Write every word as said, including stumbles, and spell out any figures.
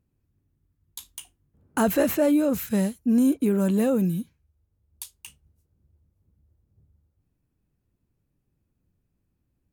Afẹ́fẹ́ yóò fẹ́ ní ìrọ̀lẹ́ òní.